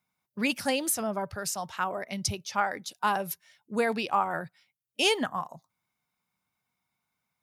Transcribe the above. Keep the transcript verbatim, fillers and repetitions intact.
reclaim some of our personal power and take charge of where we are in all.